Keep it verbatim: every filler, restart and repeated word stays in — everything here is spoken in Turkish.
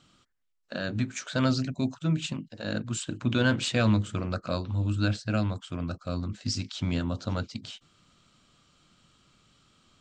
E, bir buçuk sene hazırlık okuduğum için e, bu, sü- bu dönem şey almak zorunda kaldım. Havuz dersleri almak zorunda kaldım. Fizik, kimya, matematik.